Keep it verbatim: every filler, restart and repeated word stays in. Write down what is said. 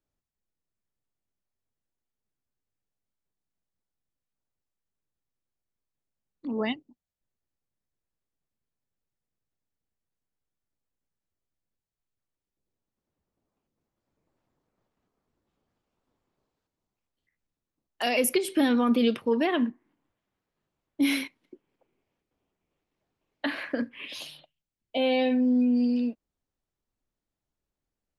Ouais. Euh, est-ce que je peux inventer le proverbe? Euh,